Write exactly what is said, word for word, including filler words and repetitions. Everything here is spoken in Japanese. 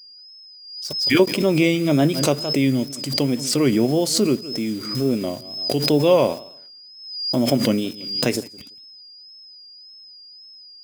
病気の原因が何かっていうのを突き止めて、それを予防するっていうふうなことがあの本当に大切。